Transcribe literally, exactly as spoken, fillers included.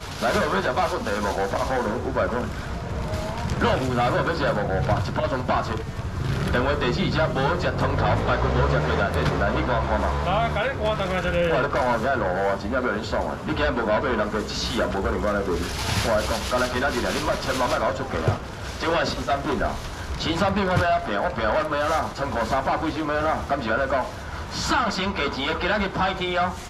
来个要食百块，第二五百块咯，五百块。肉腐来个要食无五百，一包装百七。电话地址只无食汤头，排骨无食鸡蛋，这来去看看嘛。来，甲你看大概一个。我来讲话，今日落雨啊，真正要人爽啊！你今日无搞买，人家一世啊无可能我来买。我来讲，今日今仔日啊，你莫千万莫搞出价啊！这款新产品啊，新产品我买啊平，我平我买啊啦，仓库三百几箱买啊啦，敢是安尼讲？上先价钱的，今仔日歹去哦。